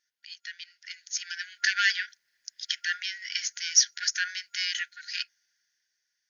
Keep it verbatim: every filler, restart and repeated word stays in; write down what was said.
eh, también encima de un caballo y que también este supuestamente recoge